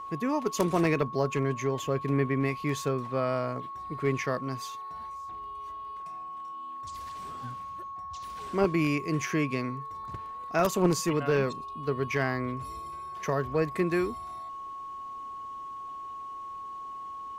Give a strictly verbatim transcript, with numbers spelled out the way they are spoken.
I do hope at some point I get a bludgeoner jewel so I can maybe make use of uh, green sharpness. Might be intriguing. I also want to see what the the Rajang charge blade can do.